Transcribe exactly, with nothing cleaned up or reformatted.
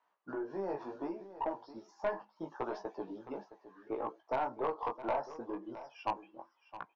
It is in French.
Le VfB conquit cinq titres de cette ligue et obtint d'autres places de vice-champion.